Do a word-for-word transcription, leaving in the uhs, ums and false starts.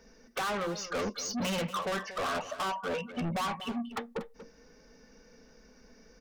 Gyroscopes made of quartz glass operate in vacuum.